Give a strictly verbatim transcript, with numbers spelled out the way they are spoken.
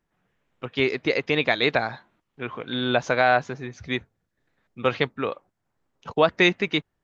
Porque ti- tiene caleta el jue- la saga Assassin's Creed. Por ejemplo, ¿jugaste este que